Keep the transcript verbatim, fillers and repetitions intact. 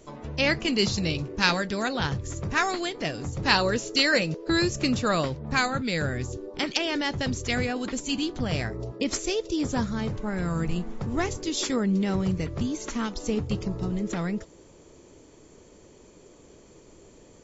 air conditioning, power door locks, power windows, power steering, cruise control, power mirrors, an A M F M stereo with a C D player. If safety is a high priority, rest assured knowing that these top safety components are included.